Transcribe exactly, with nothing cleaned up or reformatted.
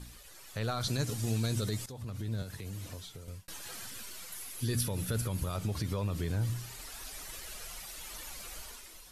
Helaas net op het moment dat ik toch naar binnen ging als uh, lid van Vetkamp Praat, mocht ik wel naar binnen.